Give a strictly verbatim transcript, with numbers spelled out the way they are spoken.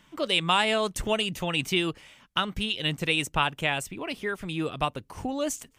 Cinco de Mayo twenty twenty-two. I'm Pete, and in today's podcast, we want to hear from you about the coolest